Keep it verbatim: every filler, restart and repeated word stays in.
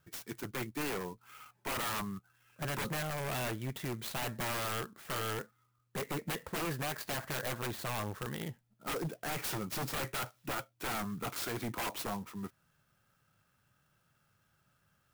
it's a big deal. But um, and it's but, now uh, YouTube sidebar for it, it, it plays next after every song for me. Uh, excellent. So it's like that that um, that City Pop song from